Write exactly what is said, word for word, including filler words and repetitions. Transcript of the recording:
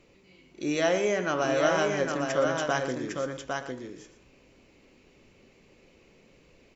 E I A and Aviva have health insurance packages.